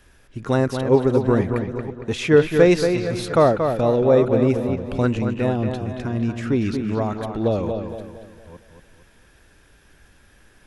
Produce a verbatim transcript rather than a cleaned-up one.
He glanced over the brink. The sheer face of the scarp fell away beneath him, plunging down to the tiny trees and rocks below.